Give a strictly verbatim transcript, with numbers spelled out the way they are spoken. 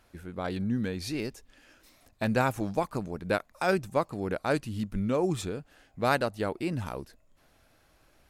waar je nu mee zit. En daarvoor wakker worden, daaruit wakker worden, uit die hypnose waar dat jou inhoudt.